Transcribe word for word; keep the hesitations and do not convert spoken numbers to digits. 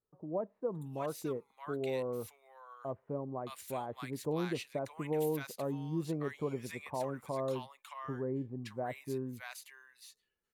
What's the What's the market market for for a film like a film Splash? Is like it going to Splash? Is it going to festivals? Are you festivals? using Are it you sort of as a using it sort calling of as a card calling to card raise to raise investors? investors?